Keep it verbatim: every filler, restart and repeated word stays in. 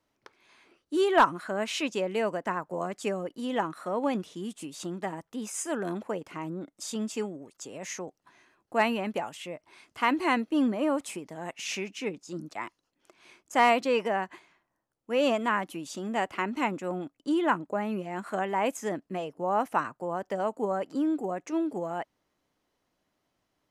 伊朗和世界六个大国就伊朗核问题举行的第四轮会谈星期五结束。官员表示，谈判并没有取得实质进展。在这个维也纳举行的谈判中，伊朗官员和来自美国、法国、德国、英国、中国